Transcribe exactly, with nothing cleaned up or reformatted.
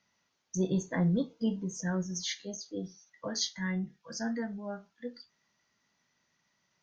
Sie ist ein Mitglied des Hauses Schleswig-Holstein-Sonderburg-Glücksburg.